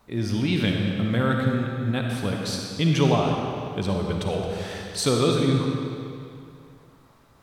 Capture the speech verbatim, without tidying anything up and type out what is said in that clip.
is leaving American Netflix in July, is all we've been told. So those of you